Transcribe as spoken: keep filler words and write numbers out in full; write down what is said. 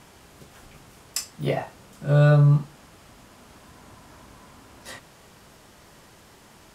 yeah. Um,